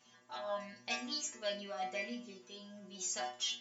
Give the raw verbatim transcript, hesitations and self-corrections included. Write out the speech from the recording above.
um at least when you are delegating research